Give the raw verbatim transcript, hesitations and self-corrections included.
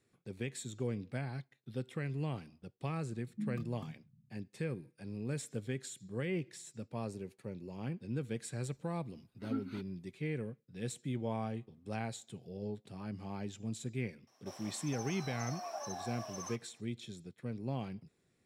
The V I X is going back to the trend line, the positive trend line. Until and unless the V I X breaks the positive trend line, then the V I X has a problem. That will be an indicator the S P Y will blast to all-time highs once again. But if we see a rebound, for example, the V I X reaches the trend line,